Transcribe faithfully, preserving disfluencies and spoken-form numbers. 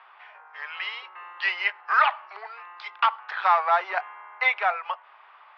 Et li genye l'autre monde qui a travaillé également